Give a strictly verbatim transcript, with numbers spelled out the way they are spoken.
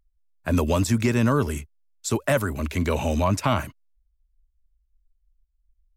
and the ones who get in early so everyone can go home on time.